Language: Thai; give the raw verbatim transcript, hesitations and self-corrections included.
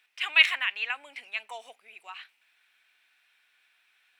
ทำไมขนาดนี้แล้วมึงถึงยังโกหกอยู่อีกวะ